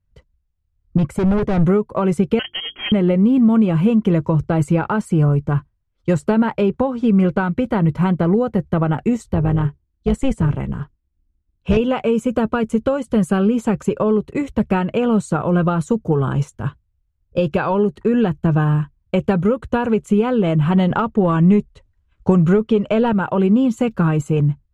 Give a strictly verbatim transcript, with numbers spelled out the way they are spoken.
Miksi muuten Brooke olisi kertonut niin monia henkilökohtaisia asioita, jos tämä ei pohjimmiltaan pitänyt häntä luotettavana ystävänä ja sisarena? Heillä ei sitä paitsi toistensa lisäksi ollut yhtäkään elossa olevaa sukulaista. Eikä ollut yllättävää, että Brooke tarvitsi jälleen hänen apuaan nyt, kun Brooken elämä oli niin sekaisin,